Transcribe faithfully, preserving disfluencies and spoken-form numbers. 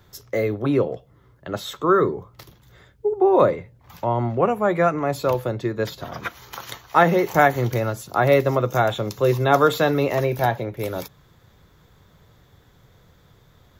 a wheel, and a screw. Oh boy. Um, what have I gotten myself into this time? I hate packing peanuts. I hate them with a passion. Please never send me any packing peanuts.